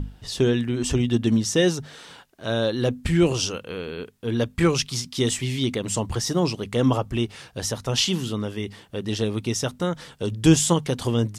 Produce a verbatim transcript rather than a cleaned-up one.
celui, celui de deux mille seize. Euh, la purge, euh, la purge qui, qui a suivi est quand même sans précédent. Je voudrais quand même rappeler euh, certains chiffres. Vous en avez euh, déjà évoqué certains. Euh, deux cent quatre-vingt-dix